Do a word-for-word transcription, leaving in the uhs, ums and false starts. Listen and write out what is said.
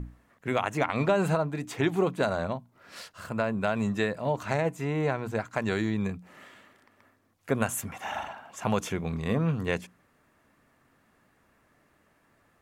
그리고 아직 안 간 사람들이 제일 부럽지 않아요? 아, 난, 난 이제, 어, 가야지 하면서 약간 여유 있는. 끝났습니다. 삼오칠공님. 예.